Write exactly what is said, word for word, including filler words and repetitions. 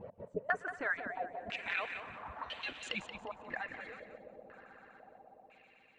necessary. Help.